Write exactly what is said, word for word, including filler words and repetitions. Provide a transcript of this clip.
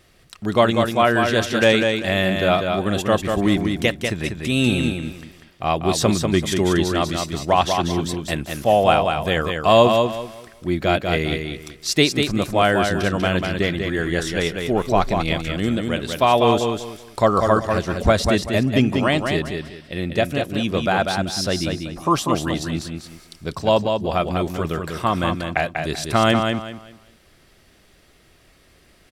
regarding, regarding the Flyers, the Flyers yesterday, yesterday, and uh, uh, we're going to start before we even get, get to the, to the game. game. Uh, with uh, some with of the big, big stories, stories and obviously the roster, roster moves and, and fallout, fallout thereof. We've got, got a statement, statement from the Flyers and General Manager, Manager Danny Briere yesterday at four o'clock in the afternoon that read as follows. Carter Hart has requested and been granted an indefinite leave of absence citing personal reasons. The club will have no further comment at this time.